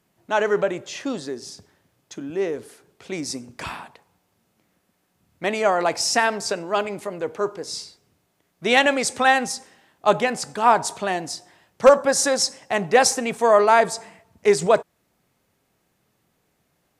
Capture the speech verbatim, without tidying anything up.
Not everybody chooses to live pleasing God. Many are like Samson, running from their purpose. The enemy's plans against God's plans, purposes, and destiny for our lives is what